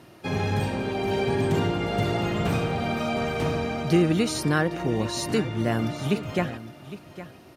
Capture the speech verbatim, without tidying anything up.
Du lyssnar på Stulen Lycka.